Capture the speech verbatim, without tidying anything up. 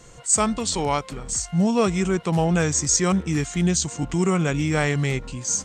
Santos o Atlas. Mudo Aguirre toma una decisión y define su futuro en la Liga M X.